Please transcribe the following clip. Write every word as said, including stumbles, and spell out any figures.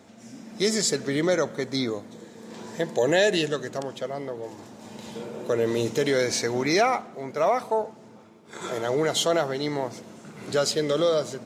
Y ese es el primer objetivo, ¿eh? Poner, y es lo que estamos charlando con, con el Ministerio de Seguridad, un trabajo. En algunas zonas venimos ya haciéndolo de hace